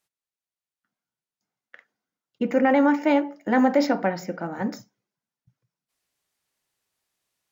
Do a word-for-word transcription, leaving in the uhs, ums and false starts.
I tornarem a fer la mateixa operació que abans.